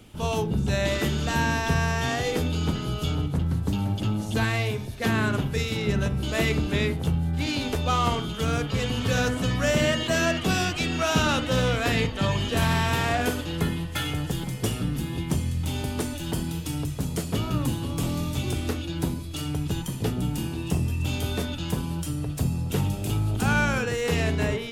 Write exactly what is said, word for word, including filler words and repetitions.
Folks and life, same kind of feeling make me keep on trucking. Just a red blood boogie brother, ain't no jive. Early in the